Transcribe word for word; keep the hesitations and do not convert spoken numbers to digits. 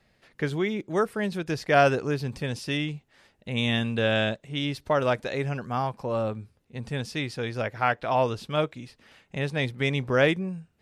Because we, we're friends with this guy that lives in Tennessee, and uh, he's part of like the eight hundred mile club in Tennessee. So he's like hiked all the Smokies. And his name's Benny Braden.